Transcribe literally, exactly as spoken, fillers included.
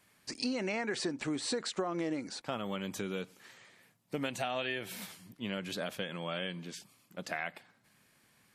Ian Anderson threw six strong innings. Kind of went into the the mentality of, you know, just F it in a way and just attack.